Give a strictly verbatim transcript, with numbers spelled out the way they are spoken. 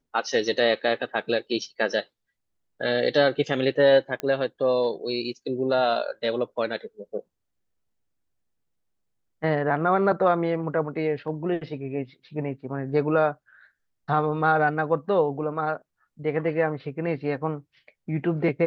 আছে, যেটা একা একা থাকলে আর কি শেখা যায়। আহ, এটা আর কি ফ্যামিলিতে থাকলে হয়তো ওই স্কিল গুলা ডেভেলপ হয় না ঠিক মতো। হ্যাঁ, রান্না বান্না তো আমি মোটামুটি সবগুলো শিখে গেছি, শিখে নিয়েছি। মানে যেগুলা আম- মা রান্না করতো ওগুলো মা দেখে দেখে আমি শিখে নিয়েছি। এখন ইউটিউব দেখে